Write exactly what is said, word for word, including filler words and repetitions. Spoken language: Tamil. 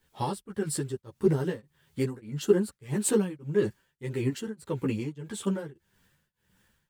ஹாஸ்பிட்டல் செஞ்ச தப்புனால என்னோட இன்சூரன்ஸ் கேன்சல் ஆயிடும்னு எங்க இன்சூரன்ஸ் கம்பெனி ஏஜென்ட் சொன்னாரு.